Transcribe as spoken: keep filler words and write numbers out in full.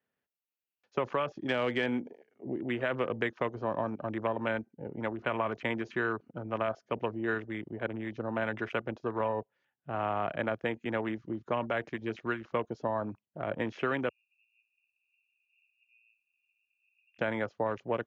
So for us, you know, again, we, we have a big focus on, on, on development. You know, we've had a lot of changes here in the last couple of years. We we had a new general manager step into the role, uh, and I think, you know, we've we've gone back to just really focus on uh, ensuring that understanding as far as what